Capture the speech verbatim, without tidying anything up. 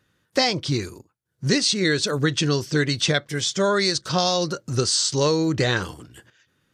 Thank you. This year's original thirty chapter story is called The Slow Down.